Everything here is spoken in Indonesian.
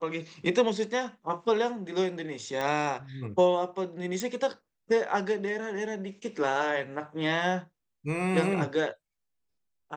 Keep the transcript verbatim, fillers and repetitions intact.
Oke, itu maksudnya apel yang di luar Indonesia. Hmm. Kalau apel di Indonesia kita ke agak daerah-daerah dikit lah enaknya, yang Hmm. agak